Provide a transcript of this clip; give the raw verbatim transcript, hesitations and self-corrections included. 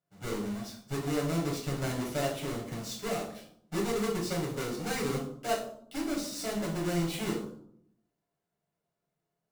buildings that your members can manufacture and construct. We're going to look at some of those later, but give us some of the range here.